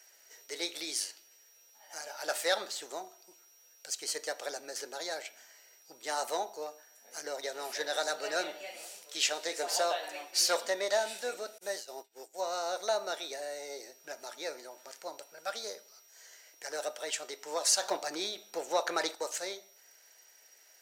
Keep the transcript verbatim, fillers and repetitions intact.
de l'église à la, à la ferme, souvent, parce que c'était après la messe de mariage, ou bien avant, quoi. Alors il y avait en général un bonhomme qui chantait comme ça, « Sortez mesdames de votre maison pour voir la mariée. » La mariée, ils n'ont pas de point, la mariée. Puis alors après, ils chantaient pour voir sa compagnie, pour voir comment elle est coiffée.